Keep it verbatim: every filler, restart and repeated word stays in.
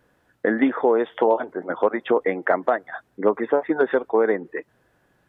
Él dijo esto antes, mejor dicho, en campaña. Lo que está haciendo es ser coherente.